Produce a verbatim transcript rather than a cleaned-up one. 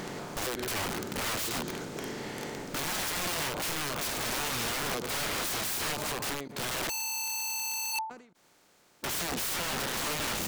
self-proclaimed